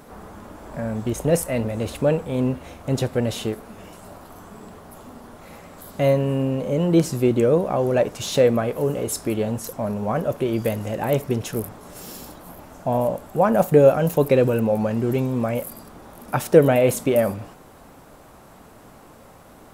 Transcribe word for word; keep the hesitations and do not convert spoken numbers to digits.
um, business and management in entrepreneurship. And in this video, I would like to share my own experience on one of the events that I've been through. Uh, one of the unforgettable moments during my after my S P M.